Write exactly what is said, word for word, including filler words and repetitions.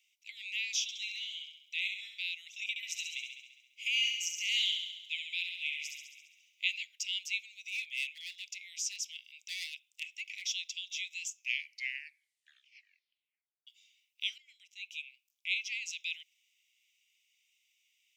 They were nationally known. They were better leaders than me. Hands down, they were better leaders than me. And there were times even with you, man, where I looked at your assessment and thought, and I think I actually told you this that day. I remember thinking, A J is a better